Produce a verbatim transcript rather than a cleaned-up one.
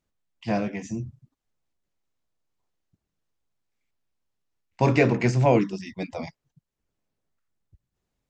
Claro que sí. ¿Por qué? Porque es tu favorito, sí, cuéntame.